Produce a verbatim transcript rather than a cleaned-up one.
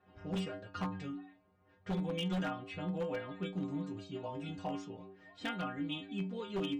普选的抗争。中国民主党全国委员会共同主席王军涛说，香港人民一波又一